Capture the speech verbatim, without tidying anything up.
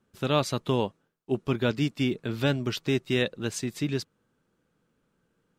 Thras ato u përgatiti vend mbështetje dhe secilës